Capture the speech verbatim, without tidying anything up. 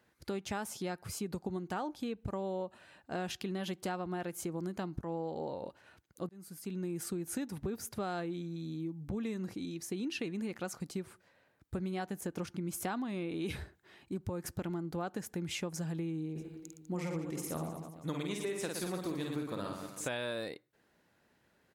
В той час, як всі документалки про шкільне життя в Америці, вони там про один суцільний суїцид, вбивства і булінг і все інше. І він якраз хотів поміняти це трошки місцями і, і поекспериментувати з тим, що взагалі може вийти з цього. Ну, мені здається, цю мету він виконав. Це